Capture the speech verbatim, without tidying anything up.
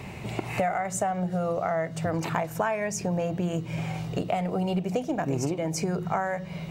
There are some who are termed high flyers who may be, and we need to be thinking about these mm-hmm. students who are